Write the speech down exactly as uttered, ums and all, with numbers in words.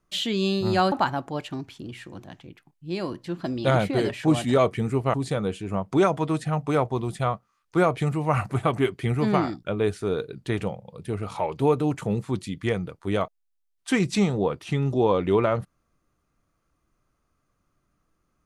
是因要把它播成评书的这种，也有就很明确的说的、哎、不许要评书范出现的是什么？不要波头腔，不要波头腔，不要评书范，不要评书范、嗯、类似这种，就是好多都重复几遍的，不要。最近我听过刘兰